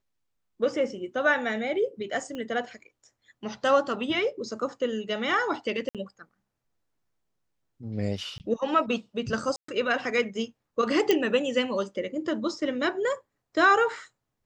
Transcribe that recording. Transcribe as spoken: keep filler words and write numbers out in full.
بص يا سيدي، الطابع المعماري بيتقسم لثلاث حاجات: محتوى طبيعي، وثقافة الجماعة، واحتياجات المجتمع. ماشي. وهما بيت- بيتلخصوا في ايه بقى الحاجات دي؟ واجهات المباني، زي ما قلت لك، انت تبص للمبنى تعرف